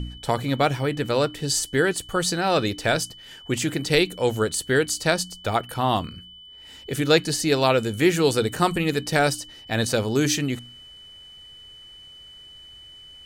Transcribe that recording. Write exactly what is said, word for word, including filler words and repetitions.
talking about how he developed his Spirits Personality Test, which you can take over at spirits test dot com. If you'd like to see a lot of the visuals that accompany the test and its evolution, you